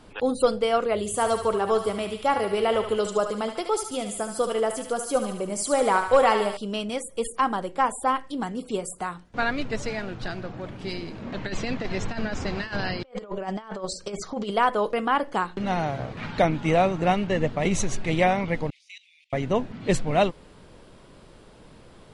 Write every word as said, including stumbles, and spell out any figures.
Un sondeo realizado por La Voz de América revela lo que los guatemaltecos piensan sobre la situación en Venezuela. Oralia Jiménez es ama de casa y manifiesta. Para mí que sigan luchando porque el presidente que está no hace nada. Y... Pedro Granados es jubilado, remarca. Una cantidad grande de países que ya han reconocido a Guaidó es por algo.